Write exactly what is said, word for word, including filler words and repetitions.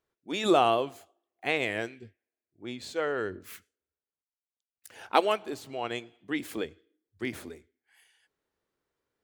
we love, and we serve. I want this morning, briefly, briefly,